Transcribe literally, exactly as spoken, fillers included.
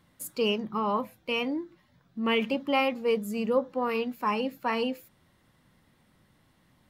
ten of ten multiplied with zero point five five